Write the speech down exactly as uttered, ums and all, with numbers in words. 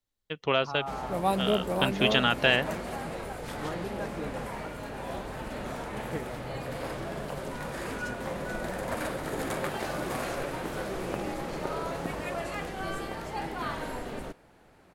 थोड़ा सा कंफ्यूजन आता है।